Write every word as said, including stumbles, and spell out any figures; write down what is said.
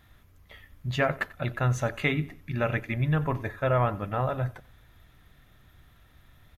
Jack alcanza a Kate y la recrimina por dejar abandonada la estación.